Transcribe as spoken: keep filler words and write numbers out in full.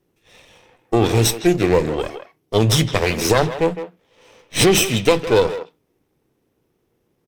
au respect de la loi. On dit par exemple, je suis d'accord